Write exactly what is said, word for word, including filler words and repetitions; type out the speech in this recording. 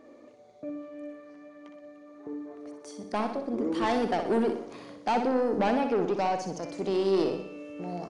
그치. 나도 근데 다행이다. 우리 나도 만약에 우리가 진짜 둘이 뭐